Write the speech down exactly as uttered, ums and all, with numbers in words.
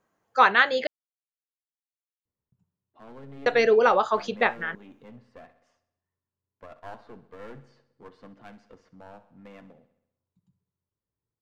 ก่อนหน้านี้ ก็ จะไปรู้เหรอว่าเขาคิดแบบนั้น but also birds or sometimes a small mammal